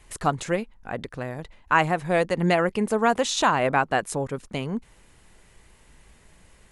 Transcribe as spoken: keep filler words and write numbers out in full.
country," I declared. "I have heard that Americans are rather shy about that sort of thing."